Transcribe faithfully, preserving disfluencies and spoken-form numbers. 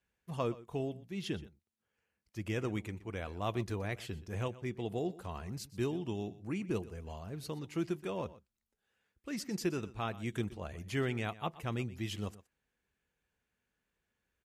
hope called vision. Together we can put our love into action to help people of all kinds build or rebuild their lives on the truth of God. Please consider the part you can play during our upcoming Vision of